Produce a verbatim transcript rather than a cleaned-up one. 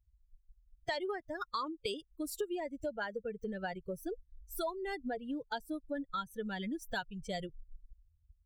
తరువాత ఆమ్టే కుష్ఠువ్యాధితో బాధపడుతున్న వారి కోసం సోమ్నాథ్ మరియు అశోక్వన్ ఆశ్రమాలను స్థాపించారు.